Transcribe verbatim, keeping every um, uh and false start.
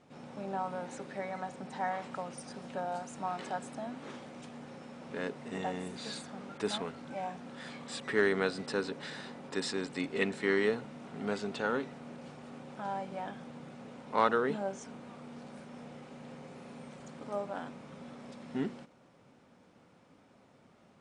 We know the superior mesenteric goes to the small intestine. That is this one. This one. Yeah. Superior mesenteric. This is the inferior mesenteric. Uh, yeah. Artery. No, it's below that. Hmm.